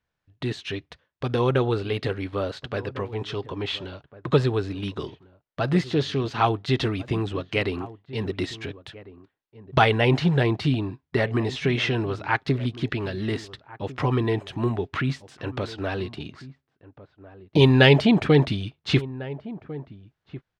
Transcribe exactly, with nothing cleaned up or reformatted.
district, but the order was later reversed by the provincial commissioner because it was illegal. But this just shows how jittery things were getting in the district. By nineteen nineteen, the administration was actively keeping a list of prominent Mumbo priests and personalities. In nineteen twenty, Chief